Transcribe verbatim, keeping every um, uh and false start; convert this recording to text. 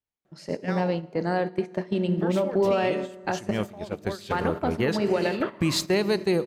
No sé, una veintena de artistas y ninguno pudo haber hacer. Πιστεύετε